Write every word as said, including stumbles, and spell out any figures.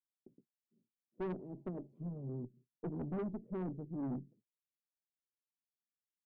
For at that time it will be declared to him